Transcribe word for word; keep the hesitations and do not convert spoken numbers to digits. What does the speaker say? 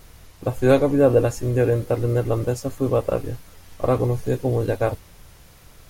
La ciudad capital de las Indias Orientales Neerlandesas fue Batavia, ahora conocida como Yakarta.